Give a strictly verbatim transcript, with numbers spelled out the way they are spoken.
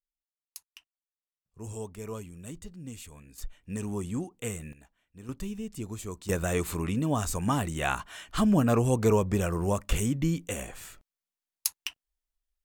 Rũhonge rwa United Nations nĩruo U N nĩruteithĩtie gũcokia thayũ bũrũri-inĩ wa Somalia hamwe na rũhonge rwa mbirarũ rwa K D F.